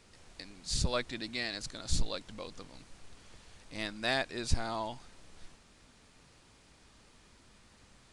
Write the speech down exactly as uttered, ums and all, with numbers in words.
and select it again, it's going to select both of them. And that is how